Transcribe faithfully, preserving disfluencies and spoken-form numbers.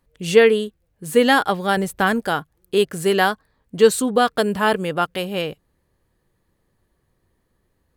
ژڑی ضلع افغانستان کا ایک ضلع جو صوبہ قندھار میں واقع ہے۔